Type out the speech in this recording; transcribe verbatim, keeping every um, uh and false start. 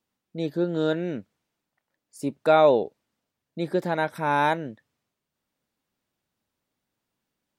นี่คือเงินสิบเก้านี่คือธนาคาร